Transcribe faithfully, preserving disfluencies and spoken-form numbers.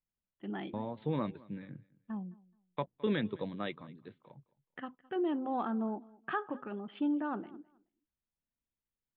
てない。ああ、そうなんですね。はい。カップ麺とかもない感じですか？カップ麺も、あの、韓国の辛ラーメン